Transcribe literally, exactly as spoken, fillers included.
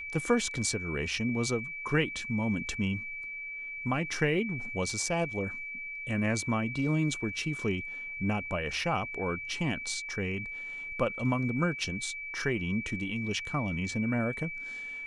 The first consideration was a great moment to me. My trade was a saddler, and as my dealings were chiefly not by a shop or chance trade, but among the merchants trading to the English colonies in America,